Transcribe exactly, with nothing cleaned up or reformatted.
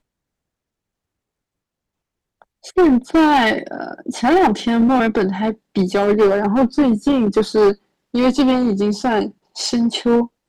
现在呃，前两天墨尔本还比较热，然后最近就是因为这边已经算深秋，